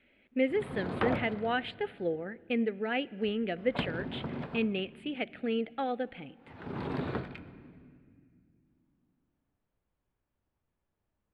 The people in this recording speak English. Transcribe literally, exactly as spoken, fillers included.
Missus Simpson had washed the floor in the right wing of the church, and Nancy had cleaned all the paint.